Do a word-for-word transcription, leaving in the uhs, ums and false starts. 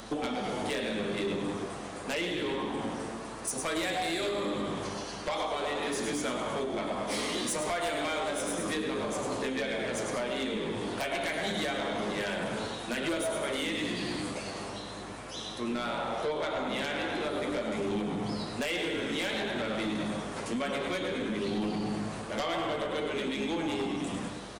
ametokea neno hili, na hivyo safari yake yote mpaka Bwana Yesu Kristo anapokuja, safari ambayo na sisi pia tunapaswa kutembea katika safari hiyo katika hija hapa duniani. Najua safari yetu tunatoka duniani tunafika mbinguni, na hivyo duniani tunapita, nyumbani kwetu ni mbinguni, na kama nyumbani kwetu ni mbinguni,